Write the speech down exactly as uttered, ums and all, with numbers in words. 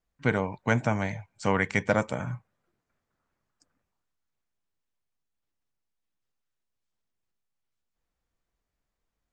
pero cuéntame sobre qué trata.